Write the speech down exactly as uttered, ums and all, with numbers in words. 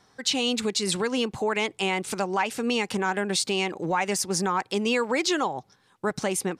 change, which is really important. And for the life of me, I cannot understand why this was not in the original replacement